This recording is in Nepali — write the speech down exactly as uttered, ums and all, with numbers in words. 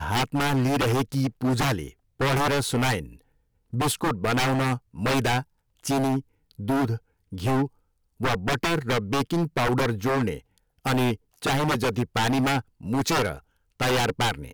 हातमा लिइरहेकी पूजाले पढेर सुनाइन्, बिस्कुट बनाउन मैदा, चिनी, दूध, घिउ वा बटर र बेकिङ पाउडर जोड्ने अनि चाहिने जति पानीमा मुछेर तयार पार्ने।